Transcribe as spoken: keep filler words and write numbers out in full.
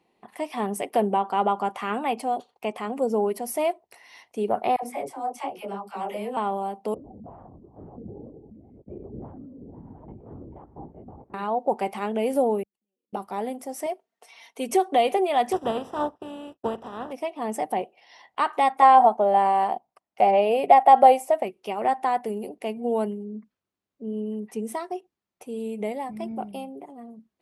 Khách hàng sẽ cần báo cáo báo cáo tháng này cho cái tháng vừa rồi cho sếp, thì bọn em sẽ cho chạy cái báo cáo đấy vào, ờ, tối cáo của cái tháng đấy rồi, báo cáo lên cho sếp. Thì trước đấy tất nhiên là trước đấy sau khi cuối tháng thì khách hàng sẽ phải up data hoặc là cái database sẽ phải kéo data từ những cái nguồn, ừm, chính xác ấy. Thì đấy là cách bọn Ừm. em đã làm.